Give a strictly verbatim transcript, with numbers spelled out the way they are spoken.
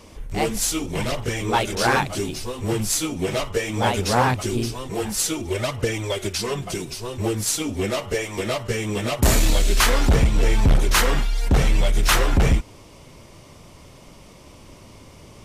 One two when I bang like, like a drum do. One two when I bang like, like a drum do. One two when I bang like a drum do. One two when I bang when I bang when I bang like a drum bang bang like a drum bang like a drum bang.